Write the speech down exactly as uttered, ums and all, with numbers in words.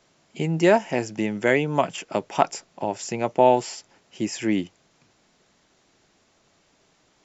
India has been very much a part of Singapore's history